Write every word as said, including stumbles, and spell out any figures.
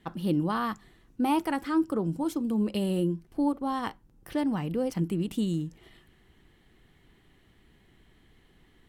เห็นว่าแม้กระทั่งกลุ่มผู้ชุมนุมเองพูดว่าเคลื่อนไหวด้วยสันติวิธี